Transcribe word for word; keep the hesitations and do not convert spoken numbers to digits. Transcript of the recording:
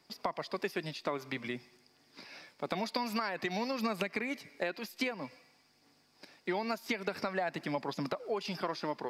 Папа, что ты сегодня читал из Библии? Потому что он знает, ему нужно закрыть эту стену. И он нас всех вдохновляет этим вопросом. Это очень хороший вопрос.